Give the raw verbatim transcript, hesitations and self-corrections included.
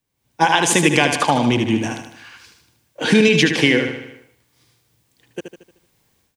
I, I just think that God's calling me to do that. Who needs your care?